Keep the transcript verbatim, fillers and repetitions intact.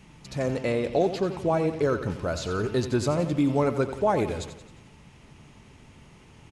ten A Ultra Quiet Air Compressor is designed to be one of the quietest